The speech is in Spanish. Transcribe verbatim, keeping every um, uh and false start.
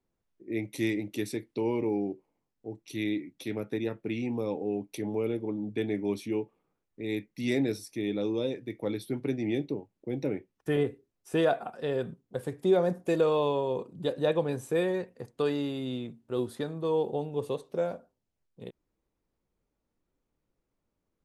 en qué, en qué sector o, o qué, qué materia prima o qué modelo de negocio eh, tienes, que la duda de, de cuál es tu emprendimiento. Cuéntame. Sí, sí, a- eh, efectivamente lo, ya, ya comencé, estoy produciendo hongos ostra